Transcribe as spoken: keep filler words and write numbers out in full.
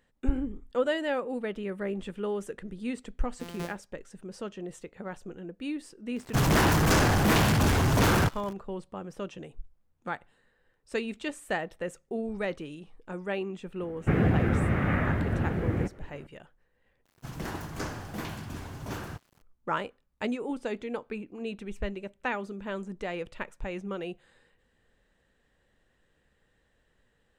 Although there are already a range of laws that can be used to prosecute aspects of misogynistic harassment and abuse, these do not harm caused by misogyny. Right. So you've just said there's already a range of laws in place that can tackle this behaviour. Right. And you also do not be, need to be spending a thousand pounds a day of taxpayers' money